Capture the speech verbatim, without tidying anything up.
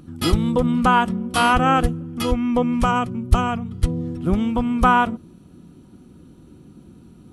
Boom boom bottom, bottom, boom boom bottom, bottom, boom boom bottom.